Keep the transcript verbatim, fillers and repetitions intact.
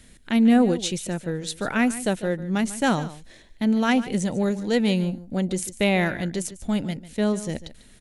I know what she suffers, for I suffered myself, and life isn't worth living when despair and disappointment fills it.